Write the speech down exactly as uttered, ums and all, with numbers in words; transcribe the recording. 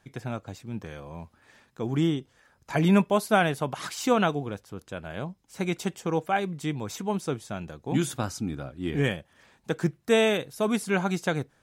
이때 생각하시면 돼요. 그러니까 우리 달리는 버스 안에서 막 시연하고 그랬었잖아요. 세계 최초로 파이브지 뭐 시범 서비스 한다고. 뉴스 봤습니다. 예. 네. 그때 서비스를 하기 시작했.